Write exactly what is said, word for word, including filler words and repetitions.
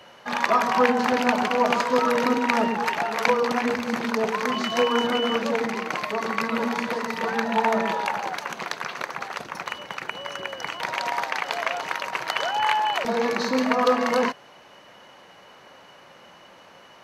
Last break is getting up for Strawberry Movement. The Royal Navy, the three Strawberry Movement from the United States Marine Corps. They had to sleep out on the rest.